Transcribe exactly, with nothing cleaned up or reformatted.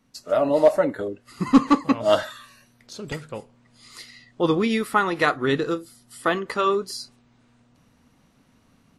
But I don't know my friend code. Oh, uh, it's so difficult. Well, the Wii U finally got rid of friend codes.